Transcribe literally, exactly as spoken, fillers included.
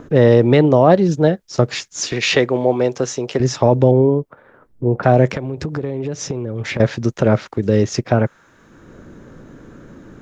é, menores, né? Só que che- chega um momento assim que eles roubam um, um cara que é muito grande, assim, né? Um chefe do tráfico. E daí esse cara